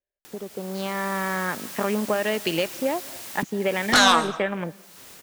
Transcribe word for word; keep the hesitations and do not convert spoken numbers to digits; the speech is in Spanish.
pero tenía, desarrolló un cuadro de epilepsia, así de la nada, le hicieron un montón.